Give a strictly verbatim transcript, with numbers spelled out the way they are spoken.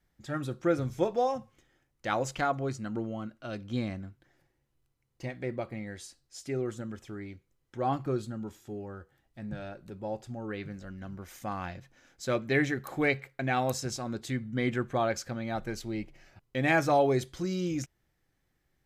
In terms of Prism football, Dallas Cowboys number one again. Tampa Bay Buccaneers, Steelers number three, Broncos number four, and the, the Baltimore Ravens are number five. So there's your quick analysis on the two major products coming out this week. And as always, please